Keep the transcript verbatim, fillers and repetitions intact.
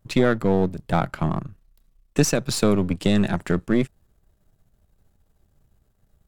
t r gold dot com. This episode will begin after a brief